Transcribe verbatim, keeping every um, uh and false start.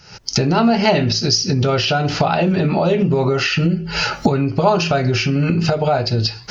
Der Name Helms ist in Deutschland vor allem im Oldenburgischen und Braunschweigischen verbreitet.